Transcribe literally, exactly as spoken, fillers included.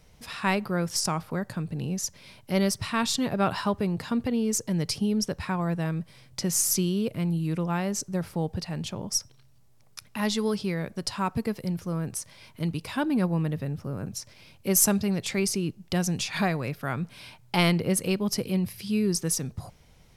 high-growth software companies and is passionate about helping companies and the teams that power them to see and utilize their full potentials. As you will hear, the topic of influence and becoming a woman of influence is something that Tracy doesn't shy away from and is able to infuse this important